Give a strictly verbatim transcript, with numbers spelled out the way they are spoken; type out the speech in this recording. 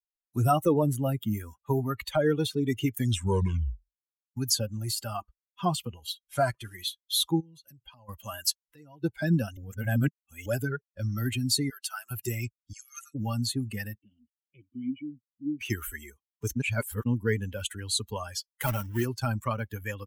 without the ones like you, who work tirelessly to keep things running, would suddenly stop. Hospitals, factories, schools, and power plants, they all depend on you. Whether weather, emergency, or time of day, you're the ones who get it done. At Grainger, we're here for you. With Mitch have grade industrial supplies. Count on real-time product availability.